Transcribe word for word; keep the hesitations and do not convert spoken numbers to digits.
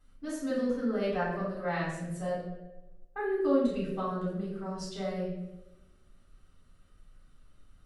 Miss Middleton lay back on the grass and said, "Are you going to be fond of me, Crossjay?"